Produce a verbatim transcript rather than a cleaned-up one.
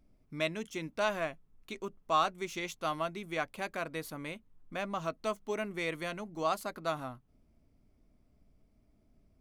ਮੈਨੂੰ ਚਿੰਤਾ ਹੈ ਕਿ ਉਤਪਾਦ ਵਿਸ਼ੇਸ਼ਤਾਵਾਂ ਦੀ ਵਿਆਖਿਆ ਕਰਦੇ ਸਮੇਂ ਮੈਂ ਮਹੱਤਵਪੂਰਨ ਵੇਰਵਿਆਂ ਨੂੰ ਗੁਆ ਸਕਦਾ ਹਾਂ।